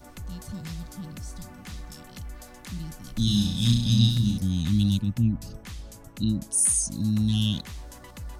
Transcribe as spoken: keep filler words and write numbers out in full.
kind of started about it. What do you think? Yeah, I, I definitely agree. I mean, like, I think it's not